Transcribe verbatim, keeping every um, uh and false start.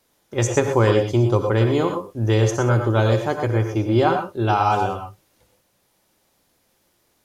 Este fue el quinto premio de esta naturaleza que recibía la Ala.